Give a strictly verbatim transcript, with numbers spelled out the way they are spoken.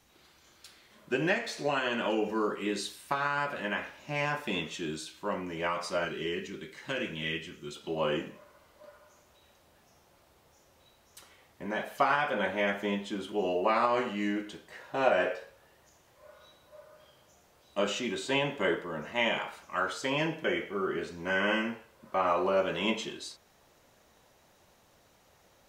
The next line over is five and a half inches from the outside edge or the cutting edge of this blade. And that five and a half inches will allow you to cut a sheet of sandpaper in half. Our sandpaper is nine by eleven inches.